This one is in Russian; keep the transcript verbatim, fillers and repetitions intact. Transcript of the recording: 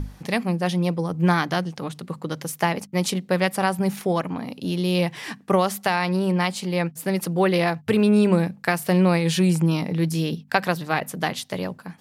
тренинг, у них даже не было дна, да, для того, чтобы их куда-то ставить. Начали появляться разные формы, или просто они начали становиться более применимы к остальной жизни людей. Как развивается дальше тарелка?